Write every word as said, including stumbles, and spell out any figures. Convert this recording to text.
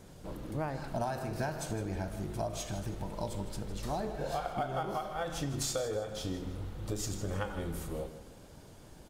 Right. And I think that's where we have the advantage. I think what Oswald said is right. Well, I, I, I, I actually would say, actually, this has been happening for